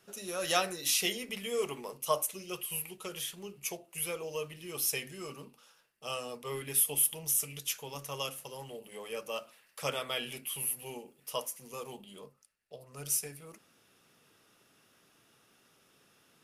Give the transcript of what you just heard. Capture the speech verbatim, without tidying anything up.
Hadi ya, yani şeyi biliyorum, tatlıyla tuzlu karışımı çok güzel olabiliyor, seviyorum. Aa, böyle soslu mısırlı çikolatalar falan oluyor ya da karamelli tuzlu tatlılar oluyor. Onları seviyorum.